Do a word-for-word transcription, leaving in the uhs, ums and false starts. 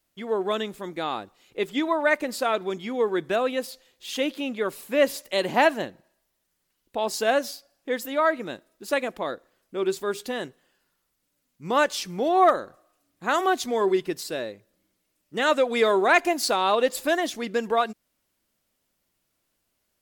You were running from God. If you were reconciled when you were rebellious, shaking your fist at heaven, Paul says, here's the argument. The second part. Notice verse ten. Much more. How much more, we could say? Now that we are reconciled, it's finished. We've been brought